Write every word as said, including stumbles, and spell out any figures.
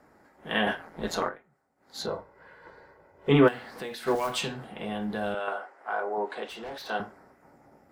eh, it's alright. So, anyway, thanks for watching, and uh, I will catch you next time.